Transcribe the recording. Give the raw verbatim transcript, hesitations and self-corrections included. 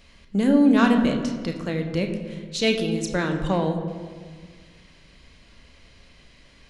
"No, not a bit," declared Dick, shaking his brown poll.